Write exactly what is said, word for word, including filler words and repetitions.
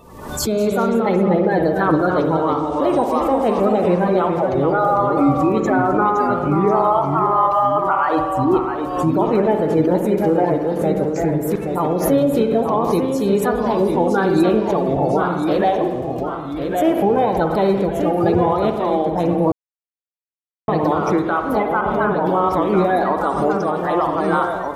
刺身定係咩就差唔多地方啦。呢個刺身定佢哋其實有蠔啦、魚子醬啦、魚啦、帶子。而嗰邊咧就見到師傅咧係都繼續串燒。頭先見到嗰碟刺身拼盤啊已經做好啦，幾靚。師傅咧就繼續做另外一個拼盤。因為趕住搭車翻香港啦，所以咧我就冇再睇落去啦。